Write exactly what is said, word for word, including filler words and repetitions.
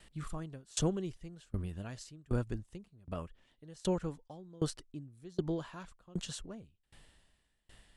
you find out so many things for me that I seem to have been thinking about in a sort of almost invisible, half-conscious way.